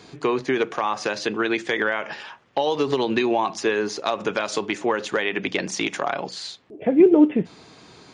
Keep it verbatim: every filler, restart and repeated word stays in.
go through the process and really figure out all the little nuances of the vessel before it's ready to begin sea trials. Have you noticed